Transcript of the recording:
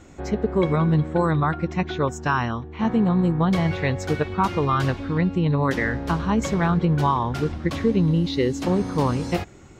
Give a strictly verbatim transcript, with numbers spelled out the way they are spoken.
Typical Roman Forum architectural style, having only one entrance with a propylon of Corinthian order, a high surrounding wall with protruding niches, oikoi,